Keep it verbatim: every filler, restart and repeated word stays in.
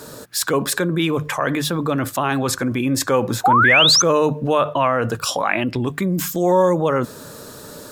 Scope's going to be? What targets are we going to find? What's going to be in scope? What's going to be out of scope? What are the client looking for? What are